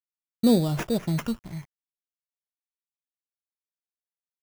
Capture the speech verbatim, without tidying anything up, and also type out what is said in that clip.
Moa Stefansdotter.